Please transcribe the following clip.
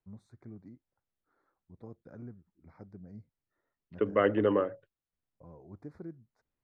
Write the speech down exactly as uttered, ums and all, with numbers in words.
نص كيلو دقيق، وتقعد تقلب لحد ما ايه، ما تبقى تقلب. عجينة معاك. اه، وتفرد